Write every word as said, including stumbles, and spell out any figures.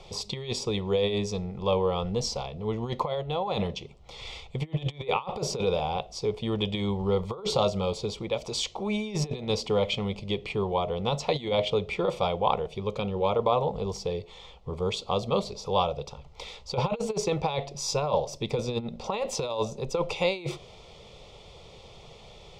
mysteriously raise and lower on this side. It would require no energy. If you were to do the opposite of that, so if you were to do reverse osmosis, we'd have to squeeze it in this direction, we could get pure water. And that's how you actually purify water. If you look on your water bottle, it'll say reverse osmosis a lot of the time. So how does this impact cells? Because in plant cells, it's okay